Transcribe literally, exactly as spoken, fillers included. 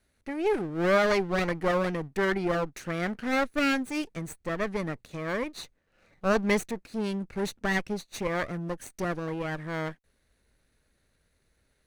Do you really want to go in a dirty old tramcar, Phronsie, instead of in a carriage?" Old Mister King pushed back his chair and looked steadily at her.